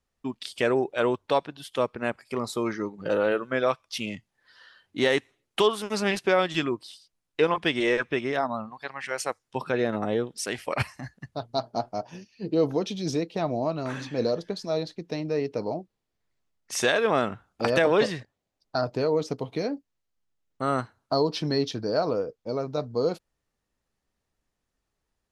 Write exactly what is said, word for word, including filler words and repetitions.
Duke, que era o, era o top dos top na época que lançou o jogo. Era, era o melhor que tinha. E aí todos os meus amigos pegavam de Luke. Eu não peguei, aí eu peguei, ah, mano, não quero mais jogar essa porcaria não. Aí eu saí fora. Eu vou te dizer que a Mona é um dos melhores personagens que tem daí, tá bom? Sério, mano? É, Até porque. hoje? Até hoje, sabe por quê? Ah, A ultimate dela, ela dá buff